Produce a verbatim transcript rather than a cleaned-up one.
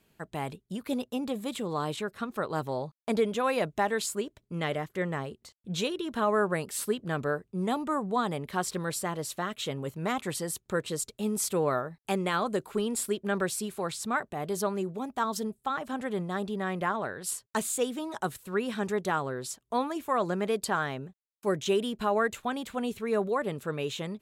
bed, you can individualize your comfort level and enjoy a better sleep night after night. J D Power ranks Sleep Number number one in customer satisfaction with mattresses purchased in-store. And now the Queen Sleep Number C four Smart Bed is only one thousand five hundred ninety-nine dollars, a saving of three hundred dollars, only for a limited time. For J D Power twenty twenty-three award information,